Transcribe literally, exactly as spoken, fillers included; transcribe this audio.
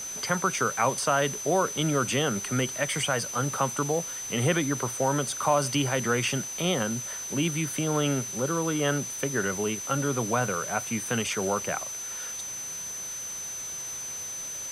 Temperature outside or in your gym can make exercise uncomfortable, inhibit your performance, cause dehydration, and leave you feeling literally and figuratively under the weather after you finish your workout.